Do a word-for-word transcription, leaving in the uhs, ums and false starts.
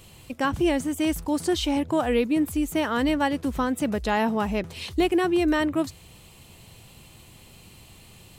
काफ़ी अरसे से इस कोस्टल शहर को अरेबियन सी से आने वाले तूफान से बचाया हुआ है, लेकिन अब ये मैनग्रोव